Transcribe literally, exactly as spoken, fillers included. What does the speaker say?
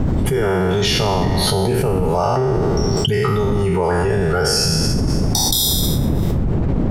Que les champs sont défavorables, l'économie ivoirienne vacille.